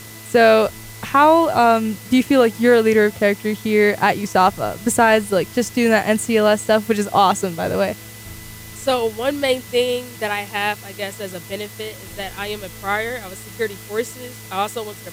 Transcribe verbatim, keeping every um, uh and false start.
So how um, do you feel like you're a leader of character here at U S A F A, besides like just doing that N C L S stuff, which is awesome, by the way? So one main thing that I have, I guess, as a benefit is that I am a prior. I was security forces. I also went to the